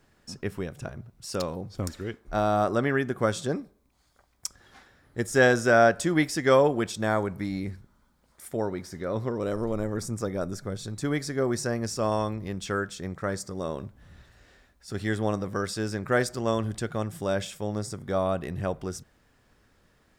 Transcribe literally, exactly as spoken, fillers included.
if we have time. So sounds great. Uh, let me read the question. It says, uh, two weeks ago, which now would be four weeks ago or whatever, whenever since I got this question. Two weeks ago, we sang a song in church, In Christ Alone. So here's one of the verses. In Christ alone, who took on flesh, fullness of God in helpless.